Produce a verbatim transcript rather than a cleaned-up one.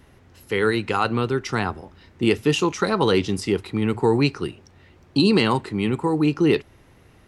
Fairy Godmother Travel, the official travel agency of Communicore Weekly. Email Communicore Weekly at